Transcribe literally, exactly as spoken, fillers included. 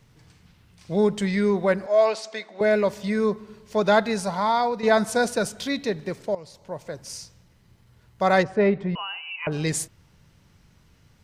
Woe to you when all speak well of you, for that is how the ancestors treated the false prophets. But I say to you, listen.